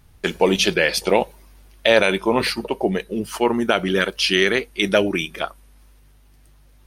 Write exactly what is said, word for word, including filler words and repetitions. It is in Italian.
del pollice destro, era riconosciuto come un formidabile arciere ed auriga.